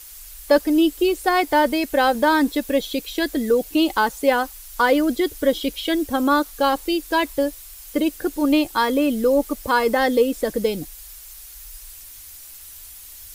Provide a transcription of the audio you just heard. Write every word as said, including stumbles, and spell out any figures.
तकनीकी सहायता दे प्रावधान च प्रशिक्षत लोकें आसेआ आयोजत प्रशिक्षण थमां काफी घट्ट त्रिक्खपुने आह्‌ले लोक फायदा लेई सकदे न।